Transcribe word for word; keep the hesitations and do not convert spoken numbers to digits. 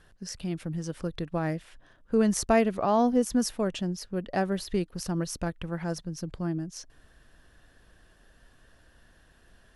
This came from his afflicted wife, who, in spite of all his misfortunes, would ever speak with some respect of her husband's employments.